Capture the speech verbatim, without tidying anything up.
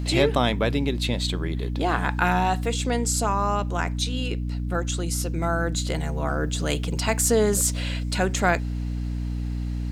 headline, but I didn't get a chance to read it. Yeah. Uh, fishermen saw a black Jeep virtually submerged in a large lake in Texas. Tow truck